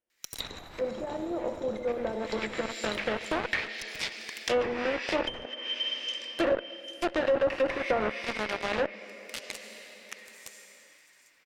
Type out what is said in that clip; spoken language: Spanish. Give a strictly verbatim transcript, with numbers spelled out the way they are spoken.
¿En qué año ocurrió la Revolución Francesa? En mil cuatrocientos. Pero se te de los resultados, ¿vale?